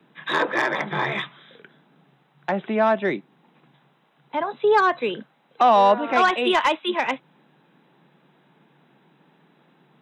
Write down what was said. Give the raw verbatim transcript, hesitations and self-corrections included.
I'm coming for you. I see Audrey. I don't see Audrey. Oh, the guy oh, I ate. see her. I see her. I